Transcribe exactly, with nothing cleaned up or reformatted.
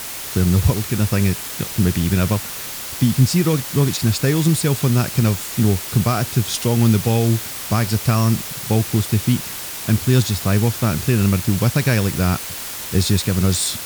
in the world kind of thing, maybe even ever. But you can see Rogic kind of styles himself on that kind of, you know, combative, strong on the ball, bags of talent, ball close to feet, and players just thrive off that. And playing in the midfield with a guy like that is just giving us